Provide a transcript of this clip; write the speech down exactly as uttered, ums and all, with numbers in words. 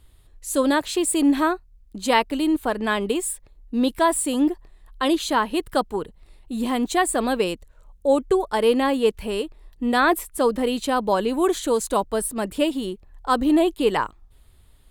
Sonakshi Sinha, Jacqueline Fernandes, Mika Singh आणि Shahid Kapoor ह्यांच्यासमवेत O two Arena येथे नाझ चौधरीच्या बॉलिवूड शोस्टॉपर्समध्येही अभिनय केला.